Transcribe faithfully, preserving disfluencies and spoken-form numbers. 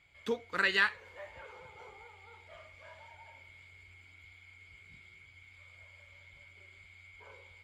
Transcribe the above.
ทุกระยะ